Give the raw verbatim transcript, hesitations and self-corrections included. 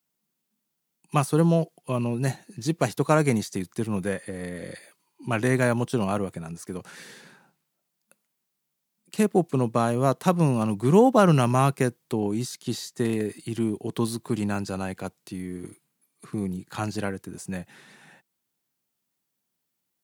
まあそれもあのねジッパー人からげにして言ってるので、えー、まあ例外はもちろんあるわけなんですけど、 K-ポップ の場合は多分あのグローバルなマーケットを意識している音作りなんじゃないかっていうふうに感じられてですね、